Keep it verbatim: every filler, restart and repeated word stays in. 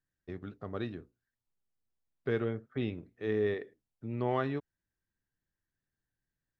eh, bl- amarillo. Pero en fin, eh, no hay